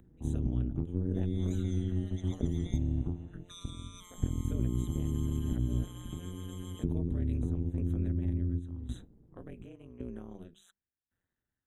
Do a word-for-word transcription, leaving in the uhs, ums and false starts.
someone that so incorporating something from their mannerisms or by gaining new knowledge